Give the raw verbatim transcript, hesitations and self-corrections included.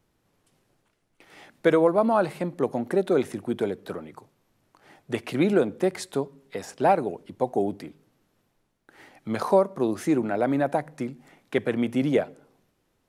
Pero volvamos al ejemplo concreto del circuito electrónico. Describirlo en texto es largo y poco útil. Mejor producir una lámina táctil que permitiría